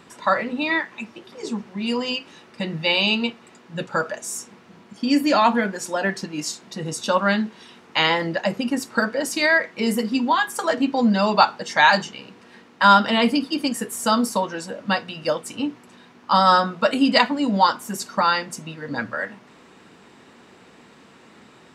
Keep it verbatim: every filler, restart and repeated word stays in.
part in here, I think he's really conveying the purpose. He's the author of this letter to these to his children, and I think his purpose here is that he wants to let people know about the tragedy. Um, and I think he thinks that some soldiers might be guilty, um, but he definitely wants this crime to be remembered.